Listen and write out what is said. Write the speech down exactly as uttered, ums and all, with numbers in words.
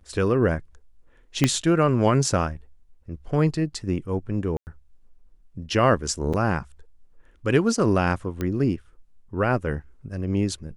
Still erect, she stood on one side and pointed to the open door. Jarvis laughed, but it was a laugh of relief rather than amusement.